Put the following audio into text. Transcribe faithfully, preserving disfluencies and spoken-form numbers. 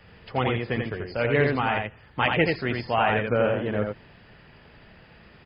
twentieth century. So here's my, my history slide of the, you know,